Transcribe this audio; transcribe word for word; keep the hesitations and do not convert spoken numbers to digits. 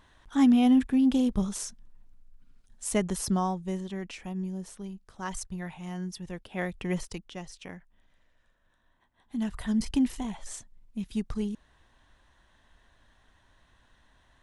"I'm Anne of Green Gables," said the small visitor tremulously, clasping her hands with her characteristic gesture. "And I've come to confess, if you please."